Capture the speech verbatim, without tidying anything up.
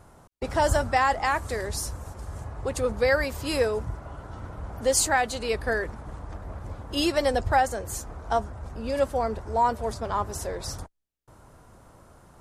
Because of bad actors, which were very few, this tragedy occurred, even in the presence of uniformed law enforcement officers.